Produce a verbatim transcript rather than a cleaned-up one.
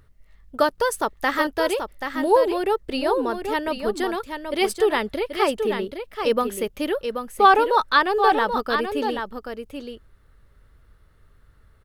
ଗତ ସପ୍ତାହାନ୍ତରେ ମୁଁ ମୋର ପ୍ରିୟ ମଧ୍ୟାହ୍ନ ଭୋଜନ ରେଷ୍ଟୁରାଣ୍ଟରେ ଖାଇଥିଲି ଏବଂ ସେଥିରୁ ପରମ ଆନନ୍ଦ ଲାଭ କରିଥିଲି।